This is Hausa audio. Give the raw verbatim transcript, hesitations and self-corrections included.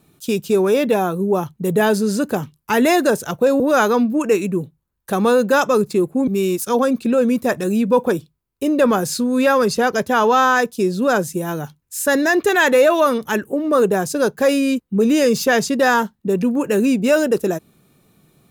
ke kewaye da ruwa da dazuzzuka. A Legas akwai wuraren buɗe ido kamar gaɓar teku mai tsawon kilomita ɗari bakwai inda masu yawon shaƙatawa ke zuwa ziyara. Sannan tana da yawan al'ummar da suka kai miliyan sha shida da dubu ɗari biyar da talatin.